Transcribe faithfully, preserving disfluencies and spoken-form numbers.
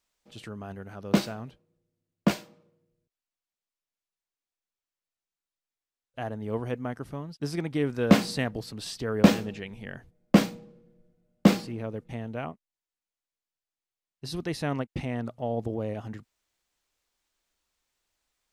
Just a reminder on how those sound. Add in the overhead microphones. This is going to give the sample some stereo imaging here. See how they're panned out? This is what they sound like panned all the way one hundred